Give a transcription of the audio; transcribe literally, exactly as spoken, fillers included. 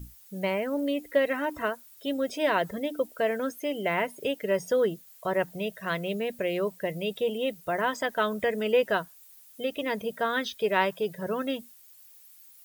मैं उम्मीद कर रहा था कि मुझे आधुनिक उपकरणों से लैस एक रसोई और अपने खाने में प्रयोग करने के लिए बड़ा सा काउंटर मिलेगा, लेकिन अधिकांश किराए के घरों ने